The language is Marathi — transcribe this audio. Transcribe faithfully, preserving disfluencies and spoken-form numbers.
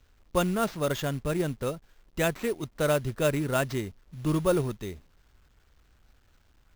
पन्नास वर्षांपर्यंत त्याचे उत्तराधिकारी राजे दुर्बल होते.